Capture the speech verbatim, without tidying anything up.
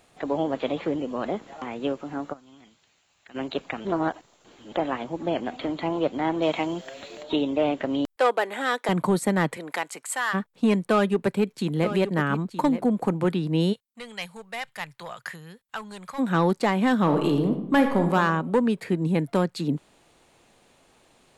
กระบอกว่าจะได้คืนหรือบ่เด้อหลายอยู่พวกเขาก็ยังกำลังเก็บกำเนาะแต่หลายรูปแบบเนาะทั้งทั้งเวียดนามได้ทั้งจีนได้ก็มีตัวปัญหาการโฆษณาถึงการศึกษาเฮียนต่ออยู่ประเทศจีนและเวียดนามคงกลุ่มคนบ่ดีนี้หนึ่งในรูปแบบการตัวคือเอาเงินของเฮาจ่ายให้เฮาเองหมายความว่าบ่มีทุนเฮียนต่อจีน